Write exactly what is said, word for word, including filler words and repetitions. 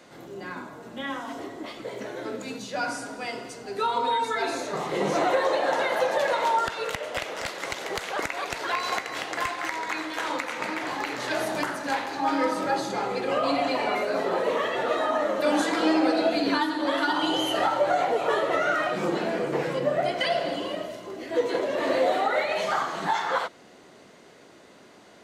Now. Now. But we just went to the Commoner's restaurant. Commoner's restaurant. We don't need any more of them. Don't you remember the video? Hannibal Honey? Did, did they leave?